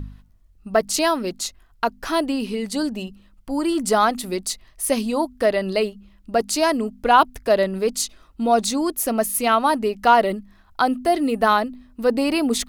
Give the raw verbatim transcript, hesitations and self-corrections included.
ਬੱਚਿਆਂ ਵਿੱਚ ਅੱਖਾਂ ਦੀ ਹਿਲਜੁਲ ਦੀ ਪੂਰੀ ਜਾਂਚ ਵਿੱਚ ਸਹਿਯੋਗ ਕਰਨ ਲਈ ਬੱਚਿਆਂ ਨੂੰ ਪ੍ਰਾਪਤ ਕਰਨ ਵਿੱਚ ਮੌਜੂਦ ਸਮੱਸਿਆਵਾਂ ਦੇ ਕਾਰਨ ਅੰਤਰ ਨਿਦਾਨ ਵਧੇਰੇ ਮੁਸ਼ਕਲ